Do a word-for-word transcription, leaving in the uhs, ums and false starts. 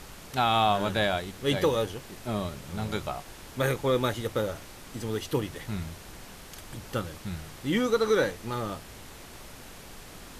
ああ、まだや行ったことあるでしょ。うん何回か。まあこれまあやっぱりいつもと一人で行ったのよ。夕方ぐらいまあ